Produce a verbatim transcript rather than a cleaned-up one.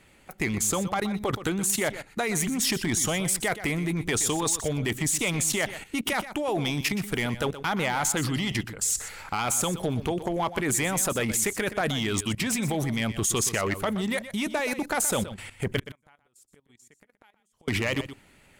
Atenção para a importância das instituições que atendem pessoas com deficiência e que atualmente enfrentam ameaças jurídicas. A ação contou com a presença das Secretarias do Desenvolvimento Social e Família e da Educação, representadas pelos secretários Rogério